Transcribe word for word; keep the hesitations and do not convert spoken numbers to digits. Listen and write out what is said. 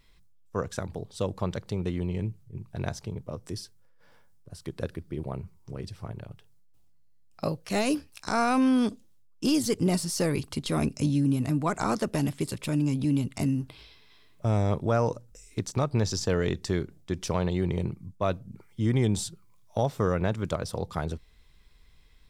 for example. So contacting the union and asking about this, that's good. That could be one way to find out. Okay. Um, is it necessary to join a union, and what are the benefits of joining a union? And uh, well, it's not necessary to to join a union, but unions offer and advertise all kinds of